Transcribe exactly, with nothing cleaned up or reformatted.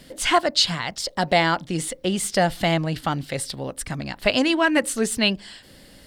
Let's have a chat about this Easter Family Fun Festival that's coming up. For anyone that's listening